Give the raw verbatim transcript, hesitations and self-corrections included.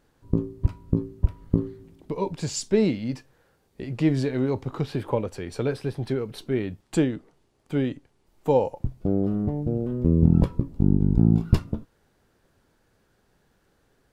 But up to speed, it gives it a real percussive quality. So let's listen to it up to speed. Two, three, four.